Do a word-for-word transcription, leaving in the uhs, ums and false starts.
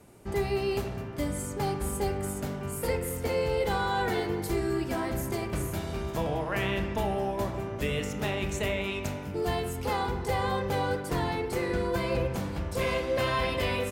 Three, this makes six. Six feet are in two yardsticks. Four and four, this makes eight. Let's count down, no time to wait. Ten, nine, eight.